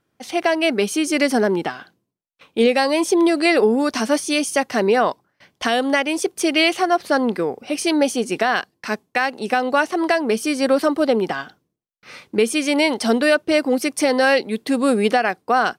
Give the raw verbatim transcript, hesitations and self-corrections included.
세 강의 메시지를 전합니다. 일 강은 십육 일 오후 다섯 시에 시작하며 다음 날인 십칠 일 산업선교, 핵심 메시지가 각각 이 강과 삼 강 메시지로 선포됩니다. 메시지는 전도협회 공식 채널 유튜브 위다락과